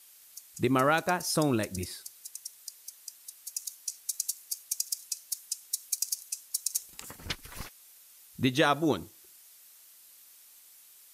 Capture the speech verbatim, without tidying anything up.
The maraca sound like this. The jawbone.